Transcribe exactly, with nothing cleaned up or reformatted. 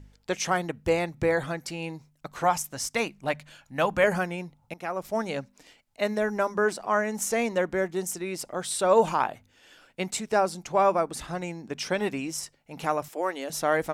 they're trying to ban bear hunting across the state, like no bear hunting in California. And their numbers are insane. Their bear densities are so high. In two thousand twelve, I was hunting the Trinities in California. Sorry if I'm